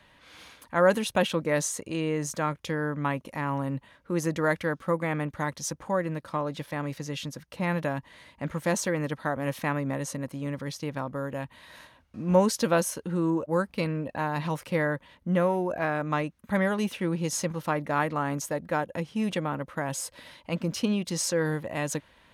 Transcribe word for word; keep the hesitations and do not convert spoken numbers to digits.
Our other special guest is Doctor Mike Allen, who is a Director of Program and Practice Support in the College of Family Physicians of Canada and Professor in the Department of Family Medicine at the University of Alberta. Most of us who work in uh, healthcare know uh, Mike primarily through his simplified guidelines that got a huge amount of press and continue to serve as a